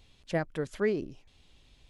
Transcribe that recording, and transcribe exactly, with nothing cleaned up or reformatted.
Chapter three.